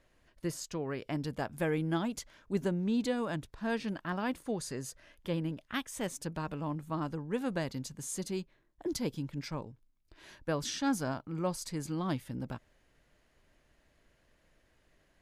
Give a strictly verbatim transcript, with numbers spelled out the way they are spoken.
This story ended that very night with the Medo and Persian allied forces gaining access to Babylon via the riverbed into the city and taking control. Belshazzar lost his life in the battle.